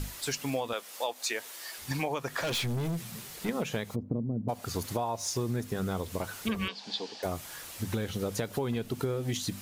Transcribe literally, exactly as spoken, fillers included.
също мога да е опция. Не мога да кажа. Ми, имаше някаква средна бабка с това, аз наистина не разбрах. Mm-hmm. В смисъл така да гледаш назад. Сега какво и ние тук, виж си